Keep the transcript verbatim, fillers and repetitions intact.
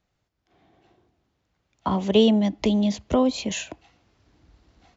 а время ты не спросишь